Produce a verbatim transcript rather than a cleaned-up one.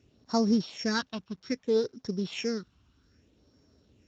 how he shot at the ticket, to be sure.